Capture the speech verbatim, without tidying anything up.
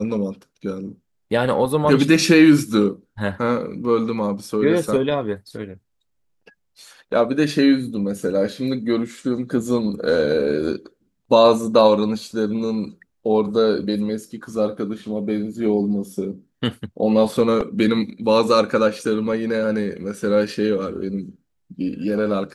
Bana da mantıklı geldi. Yani o zaman Ya bir işte de şey üzdü. heh. Ha, böldüm abi, Yo, yo, söylesem. söyle abi söyle. Ya bir de şey üzdü mesela. Şimdi görüştüğüm kızın e, bazı davranışlarının orada benim eski kız arkadaşıma benziyor olması. Ondan sonra benim bazı arkadaşlarıma yine hani mesela şey var, benim bir yerel